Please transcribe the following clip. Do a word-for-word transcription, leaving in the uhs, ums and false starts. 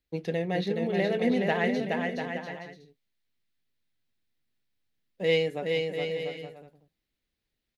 Muito, né? Imagina mulher da mesma idade, idade, idade. Exato, exato, exato.